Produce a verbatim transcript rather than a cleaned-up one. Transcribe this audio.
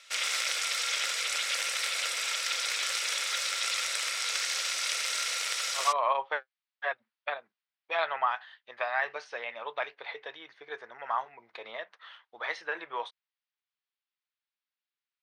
آه، آه، فعلًا، فعلًا، فعلًا هم ع أنت أنا عايز بس يعني أرُد عليك في الحتّة دي، فكرة إن هم معاهم إمكانيات، وباحس ده اللي بيوصّ